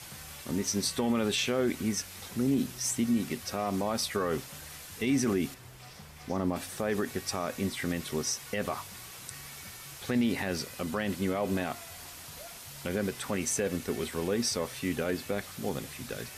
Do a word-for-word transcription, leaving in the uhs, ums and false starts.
On this instalment of the show is Plini Sydney Guitar Maestro. Easily one of my favourite guitar instrumentalists ever. Plini has a brand new album out November twenty-seventh it was released, so a few days back, more than a few days